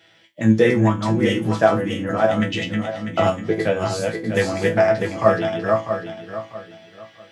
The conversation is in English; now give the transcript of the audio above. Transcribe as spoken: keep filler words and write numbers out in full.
And they want to leave without being damaging, um, because they want to get back, they want to party,